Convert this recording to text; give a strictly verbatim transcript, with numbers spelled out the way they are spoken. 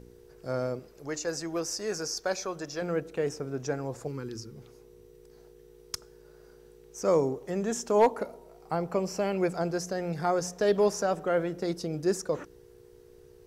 uh, which, as you will see, is a special degenerate case of the general formalism. So, in this talk, I'm concerned with understanding how a stable self-gravitating disk